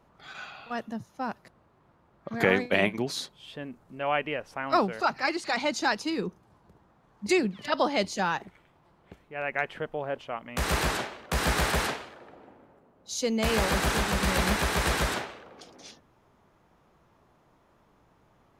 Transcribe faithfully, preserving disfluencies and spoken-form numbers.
What the fuck? Okay, angles. Shin, no idea. Silencer. Oh fuck! I just got headshot too. Dude, double headshot. Yeah, that guy triple headshot me. Chanel.